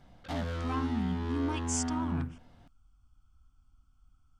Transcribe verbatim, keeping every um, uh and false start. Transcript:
Eat brownie, you might starve.